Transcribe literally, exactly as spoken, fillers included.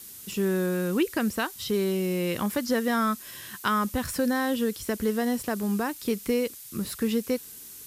Je... Oui, comme ça. J'ai... En fait, j'avais un, un personnage qui s'appelait Vanessa la Bomba, qui était ce que j'étais